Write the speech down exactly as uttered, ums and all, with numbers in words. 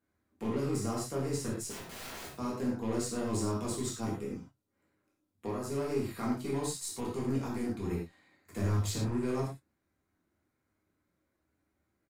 Podlehl zástavě srdce v pátém kole svého zápasu s Karpim. Porazila jej chamtivost sportovní agentury, která přemluvila